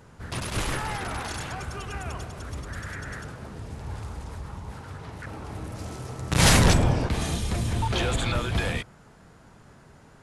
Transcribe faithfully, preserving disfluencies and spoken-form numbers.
Just another day.